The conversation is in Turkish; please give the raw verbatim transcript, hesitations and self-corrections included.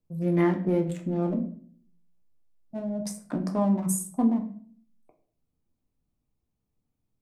yine diye düşünüyorum. Ee, sıkıntı olmaz. Tamam.